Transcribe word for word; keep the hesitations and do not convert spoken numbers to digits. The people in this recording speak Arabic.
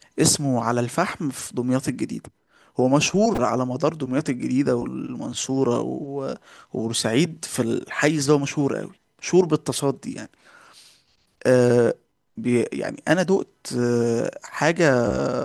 اسمه على الفحم في دمياط الجديدة. هو مشهور على مدار دمياط الجديدة والمنصورة و- وبورسعيد، في الحيز ده هو مشهور قوي، مشهور بالتصدي يعني. آه بي يعني انا دقت آه حاجة